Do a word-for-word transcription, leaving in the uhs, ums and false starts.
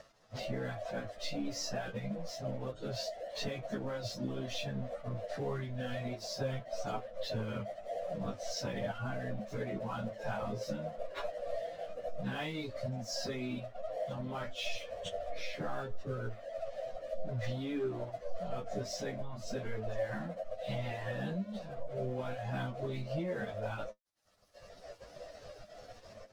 to your F F T settings, and we'll just take the resolution from forty ninety-six up to, let's say, one hundred thirty-one thousand. Now you can see a much sharper view of the signals that are there. And what have we here? That